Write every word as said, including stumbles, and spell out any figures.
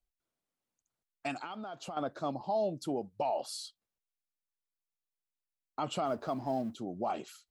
And I'm not trying to come home to a boss. I'm trying to come home to a wife.